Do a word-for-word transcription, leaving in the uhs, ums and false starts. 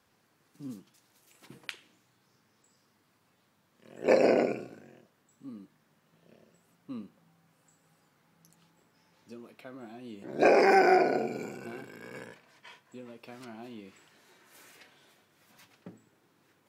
Mm. Mm. Mm. You don't like camera, are you? Huh? You don't like camera, are you?